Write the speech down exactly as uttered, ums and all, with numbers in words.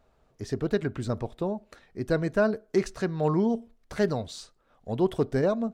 et c'est peut-être le plus important, est un métal extrêmement lourd, très dense. En d'autres termes,